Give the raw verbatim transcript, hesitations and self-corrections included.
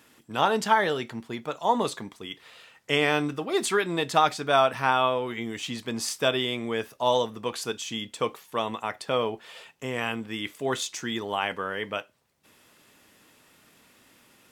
Not entirely complete, but almost complete. And the way it's written, it talks about how, you know, she's been studying with all of the books that she took from Ahch-To and the Force Tree Library, but